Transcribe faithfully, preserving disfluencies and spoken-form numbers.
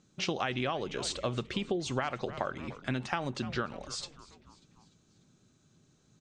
ideologist of the People's Radical Party and a talented journalist.